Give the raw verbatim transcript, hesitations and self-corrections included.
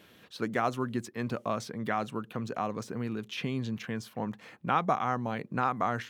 so that God's word gets into us and God's word comes out of us and we live changed and transformed, not by our might, not by our strength,